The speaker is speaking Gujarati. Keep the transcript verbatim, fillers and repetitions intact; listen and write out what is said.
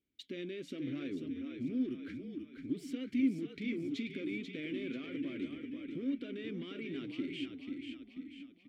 તેને સંભળાયો. મૂર્ખ, ગુસ્સાથી મુઠ્ઠી ઊંચી કરી તેણે રાડ પાડી, હું તને મારી નાખીશ.